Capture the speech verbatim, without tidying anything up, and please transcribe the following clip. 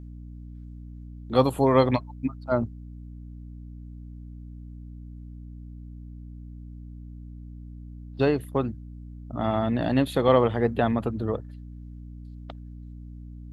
جاد اوف وور راجناروك مثلا. زي الفل. آه ن- نفسي اجرب الحاجات دي عامه دلوقتي.